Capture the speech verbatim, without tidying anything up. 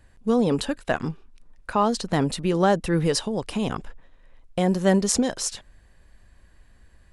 William took them, caused them to be led through his whole camp, and then dismissed.